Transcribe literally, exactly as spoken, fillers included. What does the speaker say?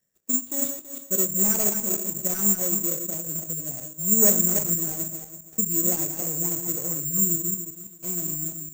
features, but it's not okay to download yourself and say that you are not enough to be liked or wanted or used. And